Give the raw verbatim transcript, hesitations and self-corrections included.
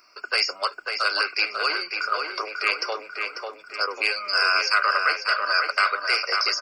ទឹកដីសមុទ្រលើកទីមួយទីមួយទ្រង់ទ្រាយធំទ្រាយធំរវាងសហរដ្ឋអាមេរិកនិងបណ្ដាប្រទេសដែលជា